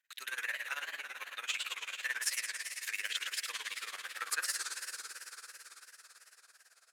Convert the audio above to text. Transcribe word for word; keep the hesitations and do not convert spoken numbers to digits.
które realnie podnosi kompetencje, wyjaśnia skomplikowane procesy.